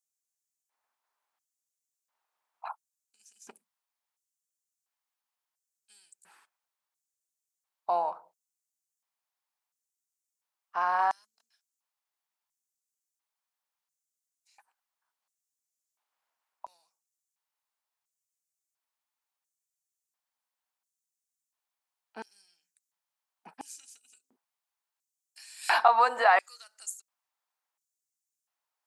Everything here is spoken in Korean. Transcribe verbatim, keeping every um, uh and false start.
음. 어. 아. 어. 음음. 아 뭔지 알 것 같았어.